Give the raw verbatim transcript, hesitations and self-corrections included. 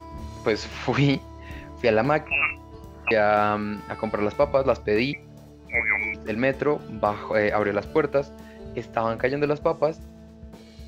pues fui, fui a la máquina, fui a, a comprar las papas, las pedí, el metro, bajo, eh, abrió las puertas, estaban cayendo las papas